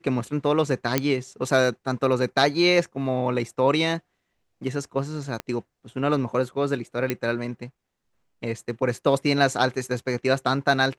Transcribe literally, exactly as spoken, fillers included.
que muestren todos los detalles, o sea, tanto los detalles como la historia y esas cosas, o sea, digo, pues uno de los mejores juegos de la historia, literalmente. Este, por eso todos tienen las altas expectativas tan, tan altas.